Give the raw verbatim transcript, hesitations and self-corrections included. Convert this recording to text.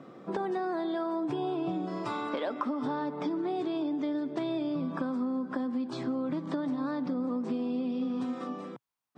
तो ना लोगे, रखो हाथ मेरे दिल पे, कहो कभी छोड़ तो ना दोगे।